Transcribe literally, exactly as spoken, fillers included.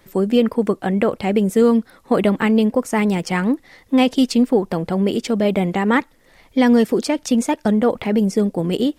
phối viên khu vực Ấn Độ-Thái Bình Dương, Hội đồng An ninh Quốc gia Nhà Trắng, ngay khi chính phủ Tổng thống Mỹ Joe Biden ra mắt, là người phụ trách chính sách Ấn Độ-Thái Bình Dương của Mỹ,